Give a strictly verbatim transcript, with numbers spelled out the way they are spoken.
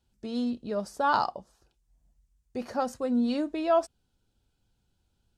be yourself. Because when you be yourself,